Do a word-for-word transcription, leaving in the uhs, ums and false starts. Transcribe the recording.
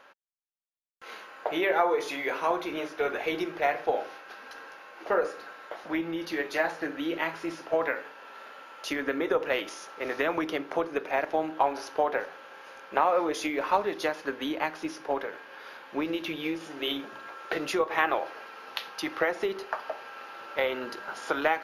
Here I will show you how to install the heating platform. First, we need to adjust the axis supporter to the middle place, and then we can put the platform on the supporter. Now I will show you how to adjust the axis supporter. We need to use the control panel to press it and select